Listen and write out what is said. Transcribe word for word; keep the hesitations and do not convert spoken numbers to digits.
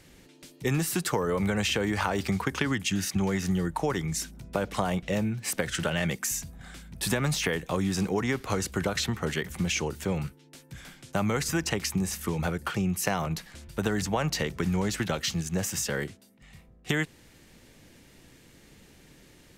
In this tutorial, I'm going to show you how you can quickly reduce noise in your recordings by applying M Spectral Dynamics. To demonstrate, I'll use an audio post-production project from a short film. Now, most of the takes in this film have a clean sound, but there is one take where noise reduction is necessary. Here